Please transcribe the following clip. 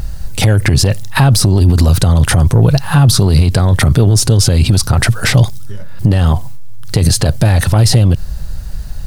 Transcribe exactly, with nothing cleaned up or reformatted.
characters that absolutely would love Donald Trump or would absolutely hate Donald Trump, it will still say he was controversial. Yeah. Now, take a step back. If I say I'm a